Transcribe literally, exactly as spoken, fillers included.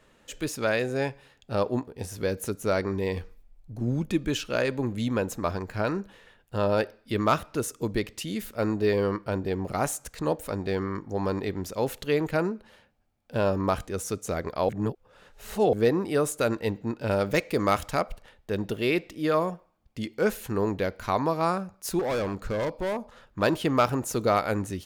Beispielsweise, äh, um, es wäre jetzt sozusagen eine gute Beschreibung, wie man es machen kann. Äh, ihr macht das Objektiv an dem, an dem Rastknopf, an dem, wo man eben es aufdrehen kann, äh, macht ihr es sozusagen auf. Vor. Wenn ihr es dann ent, äh, weggemacht habt, dann dreht ihr die Öffnung der Kamera zu eurem Körper. Manche machen es sogar an sich